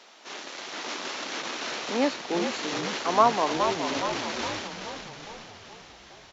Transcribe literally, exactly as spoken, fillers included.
Мне скучно, а мама, мама, мама.